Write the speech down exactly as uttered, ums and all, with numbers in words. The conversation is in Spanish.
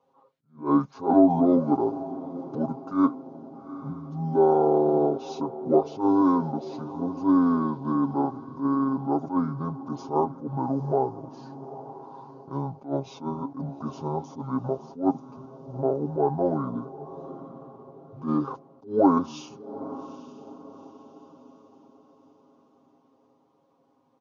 Aisha lo logra porque la secuacia de los hijos de, de, la, de la reina empiezan a comer humanos. Entonces empiezan a salir más fuertes, más humanoides. Después